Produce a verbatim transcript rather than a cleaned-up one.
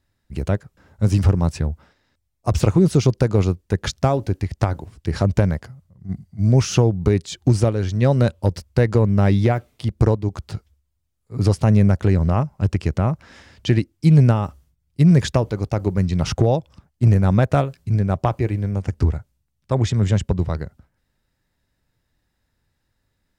tak? Z informacją. Abstrahując już od tego, że te kształty tych tagów, tych antenek muszą być uzależnione od tego, na jaki produkt zostanie naklejona etykieta, czyli inna, inny kształt tego tagu będzie na szkło, inny na metal, inny na papier, inny na tekturę. To musimy wziąć pod uwagę.